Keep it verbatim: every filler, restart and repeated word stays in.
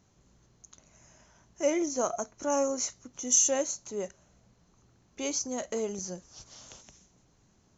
эльза отправилась в путешествие песня эльзы